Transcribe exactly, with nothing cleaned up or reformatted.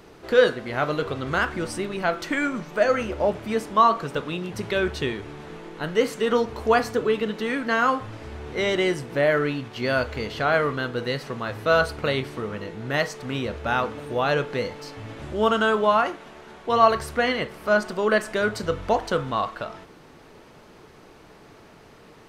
Because if you have a look on the map, you'll see we have two very obvious markers that we need to go to. And this little quest that we're going to do now, it is very jerkish. I remember this from my first playthrough and it messed me about quite a bit. Want to know why? Well, I'll explain it. First of all, let's go to the bottom marker.